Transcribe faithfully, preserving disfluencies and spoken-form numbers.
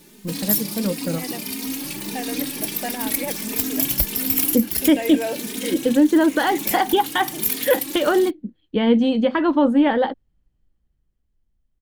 من الحاجات الحلوة بصراحة. انا انا مش مقتنعه بيها بسهوله. طيب أوي. إذا أنت لو سألت أي حد هيقول لك يعني دي دي حاجة فظيعة. لا